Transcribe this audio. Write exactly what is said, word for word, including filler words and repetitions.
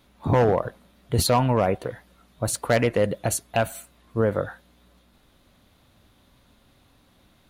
Howard, the songwriter, was credited as F. River.